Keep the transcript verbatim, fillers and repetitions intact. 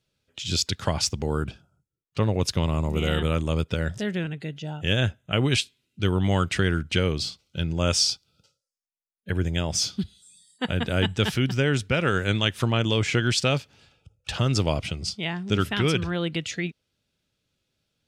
just across the board. Don't know what's going on over yeah. there, but I love it there. They're doing a good job. Yeah. I wish there were more Trader Joe's and less everything else. I, I, the food there is better. And like for my low sugar stuff, tons of options yeah, that are found good. Some really good treats.